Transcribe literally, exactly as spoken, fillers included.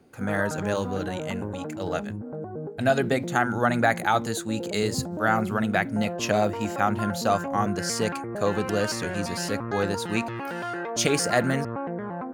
Kamara's availability in week eleven. Another big-time running back out this week is Browns running back Nick Chubb. He found himself on the sick COVID list, so he's a sick boy this week. Chase Edmonds